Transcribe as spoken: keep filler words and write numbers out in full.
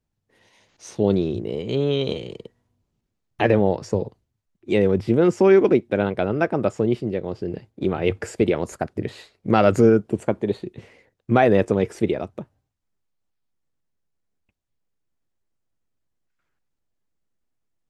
ソニーね。あ、でも、そう。いや、でも自分そういうこと言ったらなんかなんだかんだソニー信者かもしれない。今、エクスペリアも使ってるし。まだずーっと使ってるし。前のやつもエクスペリアだった。